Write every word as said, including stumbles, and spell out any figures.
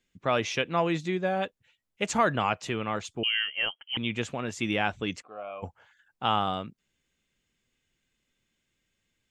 you probably shouldn't always do that. It's hard not to in our sport, and you just want to see the athletes grow. Um,